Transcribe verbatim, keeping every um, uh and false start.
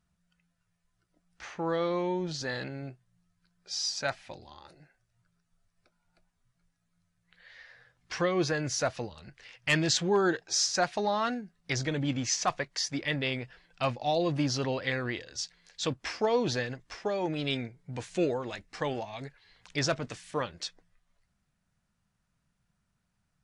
prosencephalon. Prosencephalon. And this word cephalon is going to be the suffix, the ending of all of these little areas. So prosen, pro meaning before, like prologue, is up at the front.